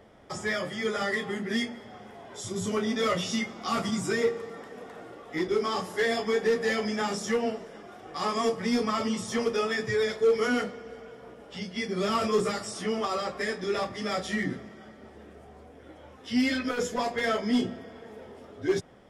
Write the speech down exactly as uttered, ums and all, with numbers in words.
Servir la République sous son leadership avisé et de ma ferme détermination à remplir ma mission dans l'intérêt commun qui guidera nos actions à la tête de la primature. Qu'il me soit permis de